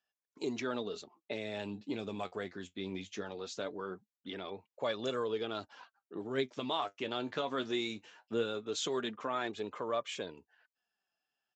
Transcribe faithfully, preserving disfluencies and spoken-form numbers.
in journalism. And, you know, the muckrakers being these journalists that were, you know, quite literally going to rake the muck and uncover the, the, the sordid crimes and corruption.